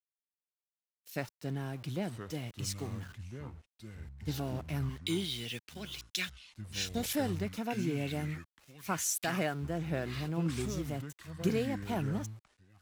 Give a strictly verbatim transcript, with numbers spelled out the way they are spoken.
Fötterna glödde i skorna. Det var en yrpolka. Hon följde kavaljeren. Fasta händer höll henne om livet, grep henne